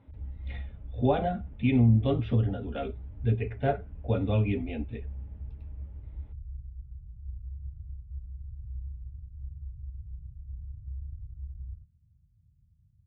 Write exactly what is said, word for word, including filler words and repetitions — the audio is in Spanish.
Juana tiene un don sobrenatural: detectar cuando alguien miente.